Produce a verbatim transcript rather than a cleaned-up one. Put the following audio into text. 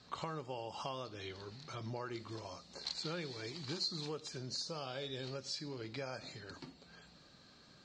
carnival holiday or uh, Mardi Gras. So anyway, this is what's inside, and let's see what we got here.